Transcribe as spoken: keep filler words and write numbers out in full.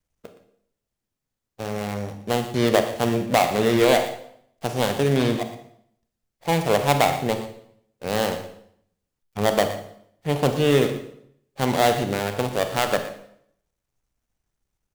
บางทีแบบทำบาปมาเยอะๆศาสนาก็จะมีห้องสารภาพบาปใช่ไหมอ่าสำหรับแบบให้คนที่ทำอะไรผิดมาก็มาสารภาพแบบ